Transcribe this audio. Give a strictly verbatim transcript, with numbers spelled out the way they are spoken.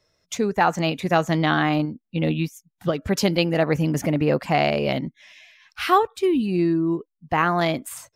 two thousand eight, two thousand nine, you know, you like pretending that everything was going to be okay. And how do you balance